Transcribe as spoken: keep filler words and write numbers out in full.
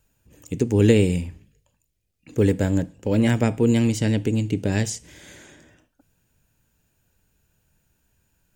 Itu boleh. Boleh banget. Pokoknya apapun yang misalnya pengen dibahas,